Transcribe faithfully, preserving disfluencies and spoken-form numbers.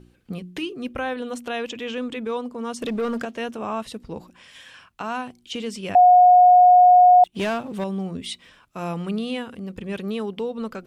Не ты неправильно настраиваешь режим ребенка, у нас ребенок от этого, а все плохо. А через я. Я волнуюсь. Мне, например, неудобно, как